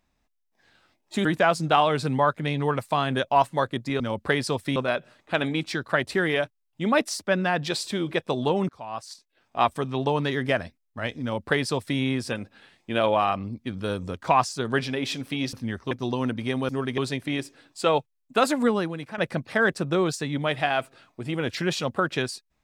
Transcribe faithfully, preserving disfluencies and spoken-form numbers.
two thousand, three thousand dollars in marketing in order to find an off-market deal, you know, appraisal fee that kind of meets your criteria. You might spend that just to get the loan costs uh, for the loan that you're getting, right? You know, appraisal fees and, you know, um, the, the costs of origination fees and your the loan to begin with in order to get closing fees. So it doesn't really, when you kind of compare it to those that you might have with even a traditional purchase,